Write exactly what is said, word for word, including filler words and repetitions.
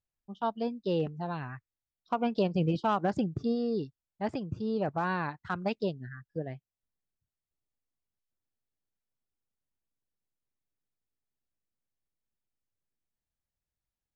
ต้องชอบเล่นเกมใช่ป่ะชอบเล่นเกมสิ่งที่ชอบแล้วสิ่งที่แล้วสิ่งที่แบบว่าทำได้เก่งอะค่ะคืออะไร